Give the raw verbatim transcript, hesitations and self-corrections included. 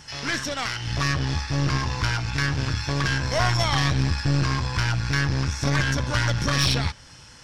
Listen up. Over. Time to bring the pressure.